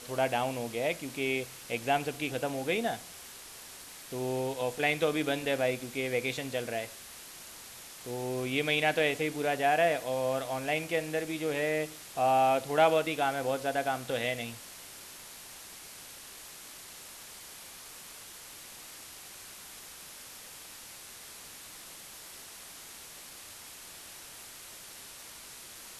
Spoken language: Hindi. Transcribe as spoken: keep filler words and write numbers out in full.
थोड़ा डाउन हो गया है क्योंकि एग्ज़ाम सबकी ख़त्म हो गई ना, तो ऑफलाइन तो अभी बंद है भाई क्योंकि वैकेशन चल रहा है। तो ये महीना तो ऐसे ही पूरा जा रहा है और ऑनलाइन के अंदर भी जो है आ, थोड़ा बहुत ही काम है, बहुत ज़्यादा काम तो है नहीं।